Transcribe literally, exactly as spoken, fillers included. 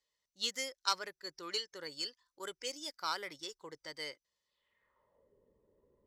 இது அவருக்கு தொழில்துறையில் ஒரு பெரிய காலடியை கொடுத்தது.